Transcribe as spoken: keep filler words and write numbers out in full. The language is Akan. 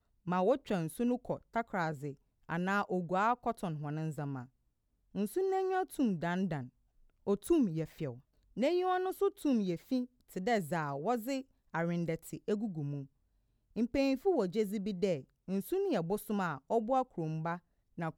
ma wotwa nsu no kɔ takraze ana ogua cotton hɔne nzama. Nsu n'enyo tum dandan, otum ye fiew. N'enyo no so tum ye fi te de za woze arendete egugumu. Mpanyimfo wo jezi bi de nsu no ye bosoma oboa kromba na